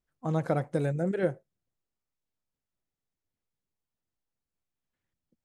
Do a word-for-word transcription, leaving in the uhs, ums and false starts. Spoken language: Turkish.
Ana karakterlerinden biri.